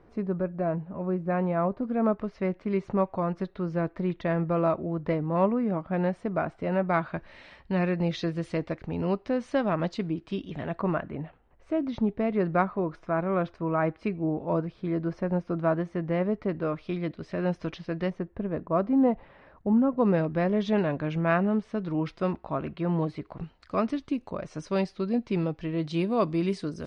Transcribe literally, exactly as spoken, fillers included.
Svi dobar dan. Ovo izdanje Autograma posvetili smo koncertu za tri čembala u D-molu Johana Sebastijana Baha. Narednih šezdesetak minuta sa vama će biti Ivana Komadina. Središnji period Bahovog stvaralaštva u Leipzigu od hiljadu sedamsto dvadeset devete. do hiljadu sedamsto četrdeset prve. godine u mnogome je obeležen angažmanom sa društvom Collegium Musicum. Koncerti koje sa svojim studentima priređivao bili su za